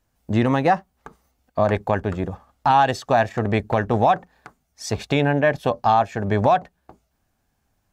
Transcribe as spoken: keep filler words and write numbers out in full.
Zero में गया और equal to zero. Are square should be equal to what, sixteen hundred, so are should be what